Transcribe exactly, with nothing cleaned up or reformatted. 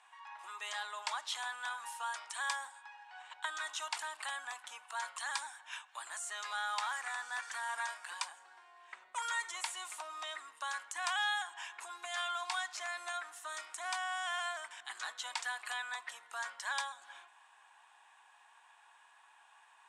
Kumbe alomwacha anamfuata, anachotaka na kipata, wanasema wara na taraka, unajisifu umempata. Kumbe alomwacha anamfuata, anachotaka na kipata.